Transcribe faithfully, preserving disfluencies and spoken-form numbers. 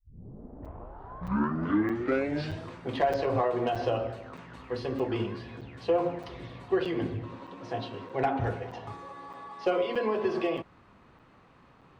Things. We try so hard, we mess up. We're sinful beings. So, we're human, essentially. We're not perfect. So even with this game,